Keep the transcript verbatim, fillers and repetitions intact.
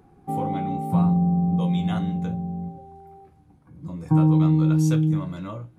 forma en un Fa dominante, donde está tocando la séptima menor,